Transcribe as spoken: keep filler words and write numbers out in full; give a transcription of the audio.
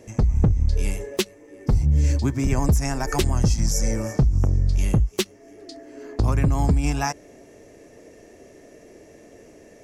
Yeah. We be on ten like I'm one shit zero. Yeah. Holding on me like